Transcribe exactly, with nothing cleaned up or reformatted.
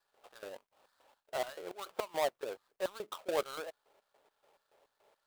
Uh, it works something like this. Every quarter,